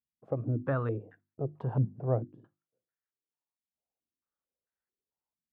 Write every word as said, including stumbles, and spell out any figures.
from her belly up to her throat.